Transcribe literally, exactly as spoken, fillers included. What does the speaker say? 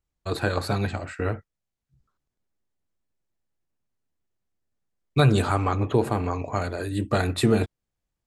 呃，才有三个小时。那你还蛮做饭蛮快的，一般基本